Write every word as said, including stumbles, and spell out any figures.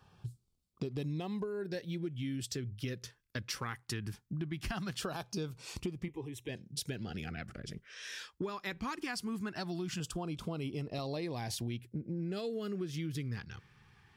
The the number that you would use to get attracted, to become attractive to the people who spent spent money on advertising. Well, at Podcast Movement Evolutions twenty twenty in L A last week, no one was using that number.